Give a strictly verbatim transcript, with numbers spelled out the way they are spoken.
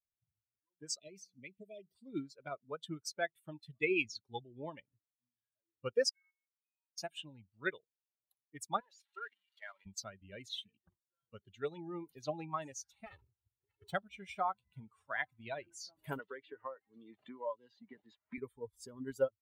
This ice may provide clues about what to expect from today's global warming. But this is exceptionally brittle. It's minus thirty down inside the ice sheet, but the drilling room is only minus ten. The temperature shock can crack the ice. It kind of breaks your heart when you do all this. You get these beautiful cylinders up,